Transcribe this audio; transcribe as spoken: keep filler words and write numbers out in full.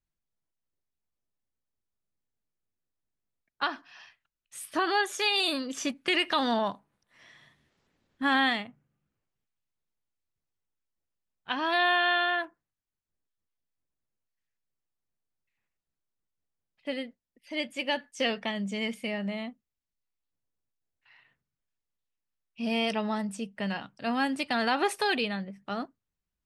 あ、そのシーン知ってるかも。はい。あー、すれ、すれ違っちゃう感じですよね。へえ、ロマンチックな。ロマンチックなラブストーリーなんですか？